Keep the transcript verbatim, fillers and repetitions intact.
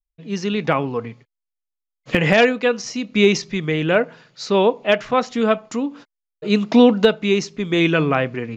easily download it. And here you can see P H P mailer. So at first you have to include the P H P mailer library.